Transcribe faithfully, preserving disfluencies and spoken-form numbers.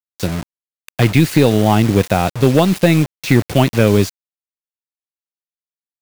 And I do feel aligned with that. The one thing to your point, though, is